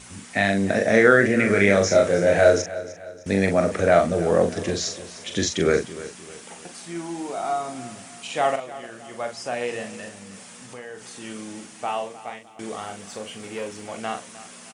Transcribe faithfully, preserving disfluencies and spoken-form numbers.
And I, I urge anybody else out there that has something they want to put out in the world to just to just do it. To um, shout out your, your website and, and where to follow, find you on social medias and whatnot.